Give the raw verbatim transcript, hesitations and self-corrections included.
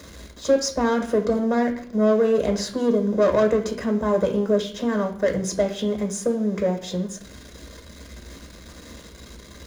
Ships bound for Denmark, Norway, and Sweden were ordered to come by the English Channel for inspection and sailing directions.